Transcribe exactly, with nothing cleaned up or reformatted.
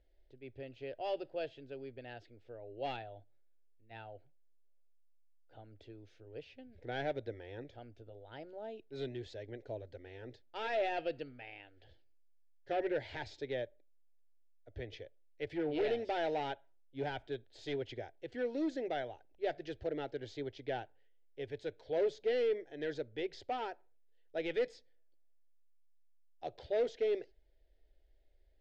to be pinch hit. All the questions that we've been asking for a while now come to fruition. Can I have a demand? Come to the limelight. There's a new segment called a demand. I have a demand. Carpenter has to get a pinch hit. If you're yes. winning by a lot, you have to see what you got. If you're losing by a lot, you have to just put him out there to see what you got. If it's a close game and there's a big spot, like if it's a close game